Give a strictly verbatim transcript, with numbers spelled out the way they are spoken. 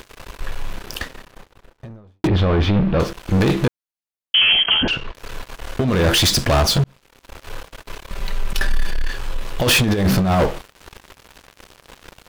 En dan zal je zien dat meetmethoden om reacties te plaatsen. Als je nu denkt van nou,